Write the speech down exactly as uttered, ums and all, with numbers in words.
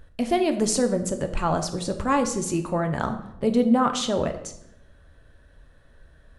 If any of the servants at the palace were surprised to see Coronel, they did not show it.